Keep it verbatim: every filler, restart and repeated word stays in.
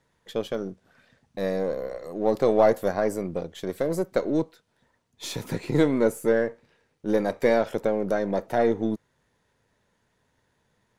בהקשר של וולטר ווייט והייזנברג, שלפעמים זו טעות שאתה כאילו מנסה לנתח יותר מדי מתי הוא